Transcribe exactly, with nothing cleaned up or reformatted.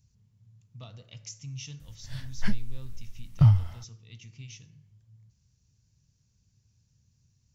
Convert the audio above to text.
But the extinction of schools may well defeat the purpose of education.